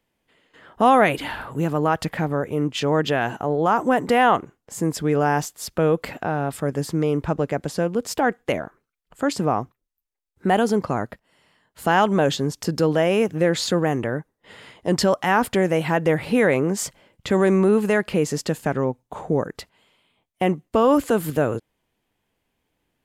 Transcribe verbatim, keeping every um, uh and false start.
All right, we have a lot to cover in Georgia. A lot went down since we last spoke uh, for this main public episode. Let's start there. First of all, Meadows and Clark filed motions to delay their surrender until after they had their hearings to remove their cases to federal court. And both of those